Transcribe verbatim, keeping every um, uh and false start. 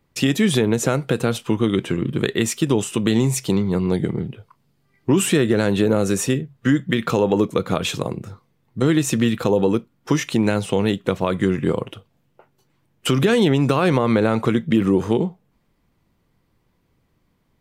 Vasiyeti üzerine Sankt Petersburg'a götürüldü ve eski dostu Belinski'nin yanına gömüldü. Rusya'ya gelen cenazesi büyük bir kalabalıkla karşılandı. Böylesi bir kalabalık Pushkin'den sonra ilk defa görülüyordu. Turgenev'in daima melankolik bir ruhu,